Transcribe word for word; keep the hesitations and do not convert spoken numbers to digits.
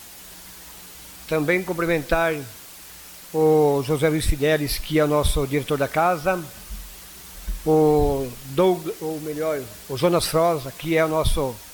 Também cumprimentar o José Luiz Fidelis, que é o nosso diretor da casa, o Doug, ou melhor, o Jonas Froza, que é o nosso